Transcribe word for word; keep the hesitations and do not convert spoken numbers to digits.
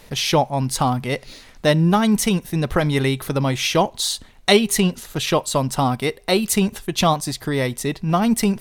a shot on target. They're nineteenth in the Premier League for the most shots, eighteenth for shots on target, eighteenth for chances created, nineteenth